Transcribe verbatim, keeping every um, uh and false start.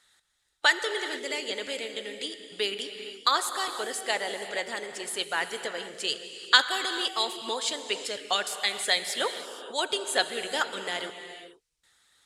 పంతొమ్మిది వందల ఎనభై రెండు నుండి బేడీ ఆస్కార్ పురస్కారాలను ప్రదానం చేసే బాధ్యత వహించే academy of motion picture arts and సైన్స్లో ఓటింగ్ సభ్యుడిగా ఉన్నారు.